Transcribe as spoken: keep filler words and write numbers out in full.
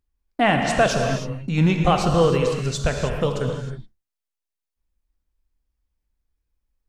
and especially the unique possibilities of the spectral filter.